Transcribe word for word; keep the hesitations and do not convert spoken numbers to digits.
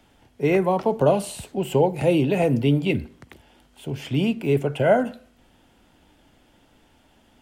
Jeg var på plass og så hele hendingen, så slik jeg forteller,